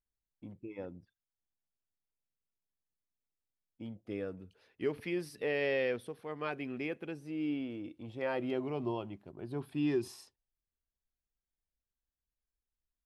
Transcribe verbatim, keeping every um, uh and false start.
Entendo, entendo. Eu fiz, é, eu sou formado em letras e engenharia agronômica, mas eu fiz